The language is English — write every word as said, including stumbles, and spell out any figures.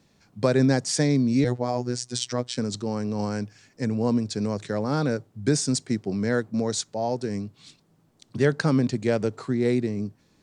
But in that same year, while this destruction is going on in Wilmington, North Carolina, business people, Merrick Moore Spalding, they're coming together, creating